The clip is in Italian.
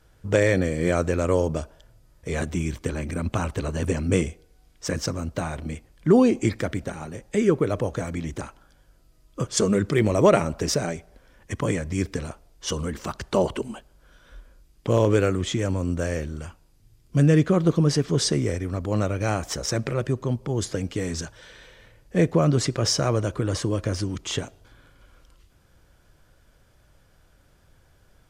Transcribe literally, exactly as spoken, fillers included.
Bene, e ha della roba, e a dirtela in gran parte la deve a me, senza vantarmi. Lui il capitale e io quella poca abilità. Sono il primo lavorante, sai, e poi a dirtela sono il factotum. Povera Lucia Mondella. Me ne ricordo come se fosse ieri, una buona ragazza, sempre la più composta in chiesa. E quando si passava da quella sua casuccia...